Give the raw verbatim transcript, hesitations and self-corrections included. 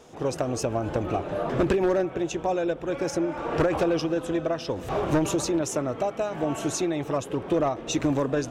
Asta nu se va întâmpla. În primul rând, principalele proiecte sunt proiectele județului Brașov. Vom susține sănătatea, vom susține infrastructura și când vorbesc